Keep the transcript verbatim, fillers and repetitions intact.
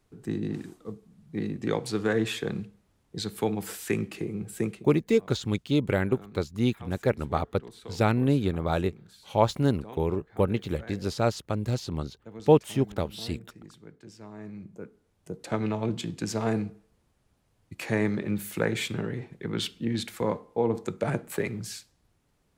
कुरिते قٕسمٕکہِ برانڈُک تصدیٖق نہٕ کرنہٕ باپتھ زاننہٕ یِنہٕ والہِ ہوسنن کوٚر گۄڈٕنِچہِ لٹہِ زٕساس پندہَ ہَس منٛز پوتھیُک توثیق۔ became inflationary. It was used for all of the bad things.